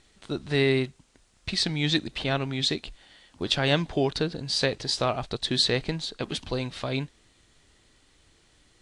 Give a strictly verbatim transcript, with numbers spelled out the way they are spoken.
the, the piece of music, the piano music, which I imported and set to start after two seconds. It was playing fine.